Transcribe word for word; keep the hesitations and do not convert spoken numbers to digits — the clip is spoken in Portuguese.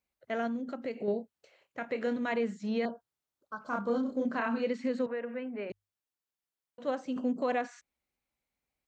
ela nunca pegou, tá pegando maresia, acabando com o carro e eles resolveram vender. Eu tô assim com o coração